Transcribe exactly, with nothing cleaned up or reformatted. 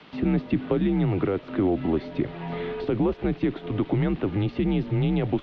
по Ленинградской области. Согласно тексту документа, внесение изменений об